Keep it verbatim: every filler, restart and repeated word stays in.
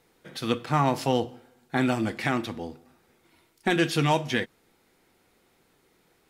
to the powerful and unaccountable, and it's an object